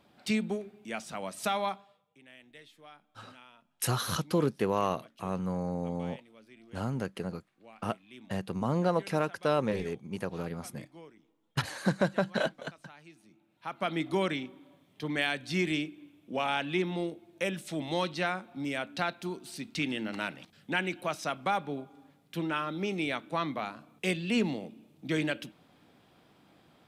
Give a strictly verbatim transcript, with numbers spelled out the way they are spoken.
ザッハトルテはあのー、なんだっけなんかあえっと漫画のキャラクター名で見たことありますね。Hapa Migori tumeajiri waalimu elfu moja mia tatu sitini na nane na ni kwa sababu tunaamini ya kwamba elimu ndio inatu